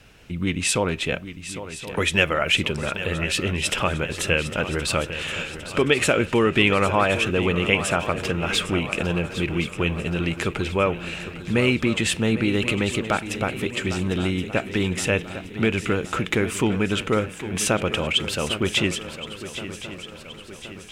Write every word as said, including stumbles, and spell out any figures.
really solid yet. Really solid. Well, he's never actually done that in his in his time at um, at the Riverside. But mix that with Borough being on a high after their win against Southampton last week and then a midweek win in the League Cup as well. Maybe, just maybe, they can make it back-to-back victories in the league. That being said, Middlesbrough could go full Middlesbrough and sabotage themselves, which is